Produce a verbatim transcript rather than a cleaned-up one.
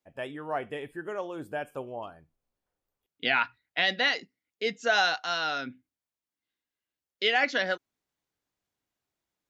That you're right. If you're going to lose, that's the one. Yeah. And that it's, uh, um, it actually had